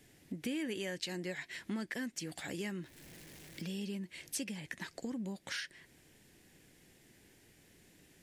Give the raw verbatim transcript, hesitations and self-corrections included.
Дел елчандыр макант юқаям. Лерин тигайкнах курбокш.